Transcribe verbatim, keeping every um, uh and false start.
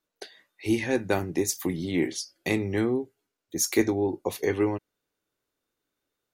He had done this for years, and knew the schedule of everyone.